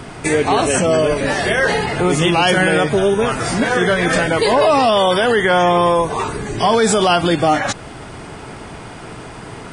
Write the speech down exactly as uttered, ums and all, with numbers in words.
Awesome. It was lively. Turn it up a little bit? You don't need to turn it up. Oh, there we go. Always a lively bunch.